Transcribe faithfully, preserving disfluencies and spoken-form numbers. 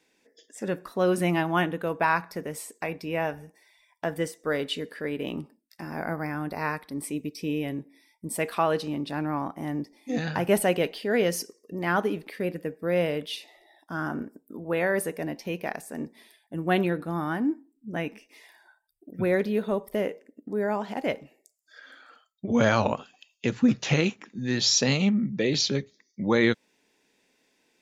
Sort of closing, I wanted to go back to this idea of, of this bridge you're creating uh, around ACT and C B T and, and psychology in general. And yeah. I guess I get curious, now that you've created the bridge, um, where is it going to take us? And, and when you're gone, like, where do you hope that we're all headed? Well, if we take this same basic way of